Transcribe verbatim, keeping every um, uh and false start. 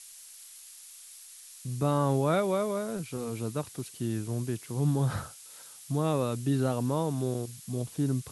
Ben ouais, ouais, ouais, je- j'adore tout ce qui est zombie, tu vois. Moi, moi euh, bizarrement, mon, mon film